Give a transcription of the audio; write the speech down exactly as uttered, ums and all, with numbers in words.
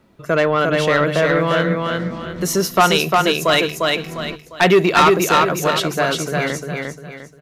that I wanted to share with everyone. This is funny. This is funny. It's like, it's like, it's like I do the opposite, I do the opposite of what she says here.